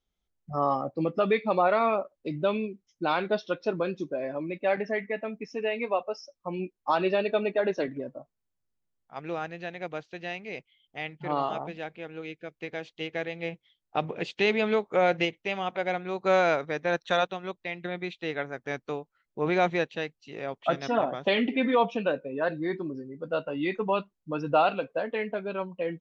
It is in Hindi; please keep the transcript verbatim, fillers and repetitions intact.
हाँ, तो मतलब एक हमारा एकदम प्लान का स्ट्रक्चर बन चुका है। हमने क्या डिसाइड किया था, हम किससे जाएंगे वापस, हम आने जाने का हमने क्या डिसाइड किया था। हम लोग आने जाने का बस से जाएंगे। एंड फिर वहां पे हाँ। जाके हम लोग एक हफ्ते का स्टे करेंगे। अब स्टे भी हम लोग अ, देखते हैं वहां पे, अगर हम लोग वेदर अच्छा रहा तो हम लोग टेंट में भी स्टे कर सकते हैं, तो वो भी काफी अच्छा एक ऑप्शन है अच्छा, अपने पास। टेंट के भी ऑप्शन रहते हैं यार, ये तो मुझे नहीं पता था, ये तो बहुत मजेदार लगता है टेंट, अगर हम टेंट